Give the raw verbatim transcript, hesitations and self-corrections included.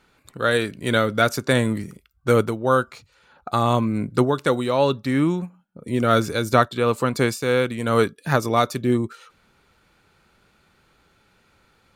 right? You know, that's the thing. The the work, um, the work that we all do, you know, as as Doctor De La Fuente said, you know, it has a lot to do